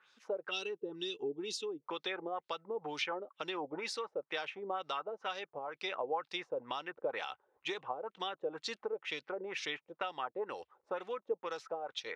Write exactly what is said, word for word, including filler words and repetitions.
સરકારે તેમને ઓગણીસો એકોતેરમાં પદ્મભૂષણ અને ઓગણીસો સત્યાસીમાં દાદા સાહેબ ફાળકે એવોર્ડથી સન્માનિત કર્યા, જે ભારતમાં ચલચિત્ર ક્ષેત્રની શ્રેષ્ઠતા માટેનો સર્વોચ્ચ પુરસ્કાર છે.